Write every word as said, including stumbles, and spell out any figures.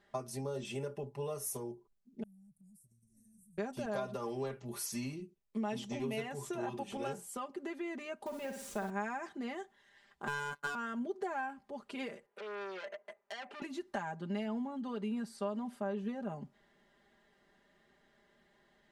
Imagina a população, que Verdade. cada um é por si e Mas Deus é por começa a todos, né? população que deveria começar, né, a, a mudar, porque é, é aquele ditado, né? Uma andorinha só não faz verão.